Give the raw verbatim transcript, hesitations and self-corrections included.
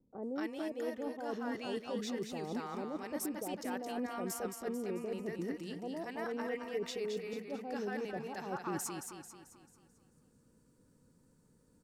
अनेकरोगहारी औषधियुतां वनस्पतिजातीनां सम्पत्तिं निदधति घन अरण्यक्षेत्रे दुर्गः निर्मितः आसीत्।